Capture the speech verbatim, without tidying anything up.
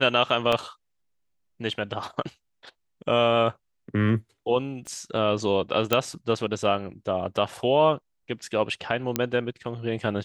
danach einfach nicht mehr da. Äh, Mhm. und äh, so, also das, das würde ich sagen, da davor gibt es, glaube ich, keinen Moment, der mitkonkurrieren kann.